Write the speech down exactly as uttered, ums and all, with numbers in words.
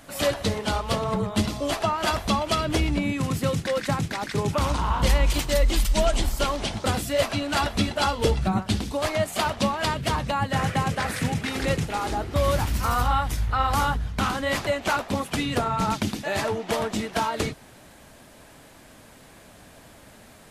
Você tem na mão um para-palma mini, usa, eu tô de A K trovão. Tem que ter disposição pra seguir na vida louca. Conheça agora a gargalhada da submetralhadora. Ah, ah, ah, nem tenta conspirar, é o bonde da